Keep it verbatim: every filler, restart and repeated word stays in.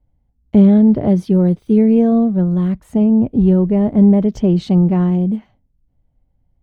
and as your ethereal, relaxing yoga and meditation guide.